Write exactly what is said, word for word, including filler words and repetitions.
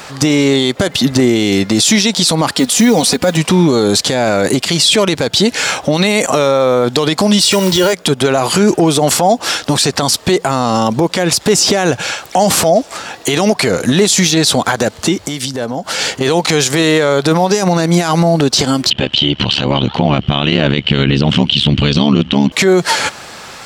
des, papiers, des, des sujets qui sont marqués dessus. On ne sait pas du tout euh, ce qu'il y a écrit sur les papiers. On est euh, dans des conditions de direct de la rue aux enfants. Donc c'est un, spé, un bocal spécial enfant. Et donc les sujets sont adaptés, évidemment. Et donc je vais euh, demander à mon ami Armand de tirer un petit papier pour savoir de quoi on va parler avec euh, les enfants qui sont présents. Le temps que